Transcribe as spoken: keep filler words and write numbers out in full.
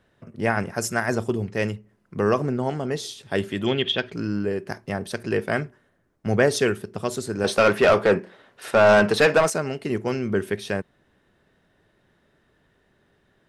يعني حاسس ان انا عايز اخدهم تاني، بالرغم ان هم مش هيفيدوني بشكل تع- يعني بشكل فاهم مباشر في التخصص اللي هشتغل فيه او كده. فانت شايف ده مثلا ممكن يكون بيرفكشن؟